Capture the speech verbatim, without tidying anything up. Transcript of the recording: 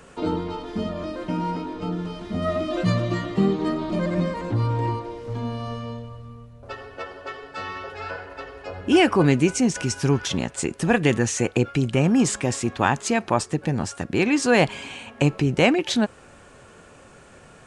Iako medicinski stručnjaci tvrde da se epidemijska situacija postepeno stabilizuje, epidemična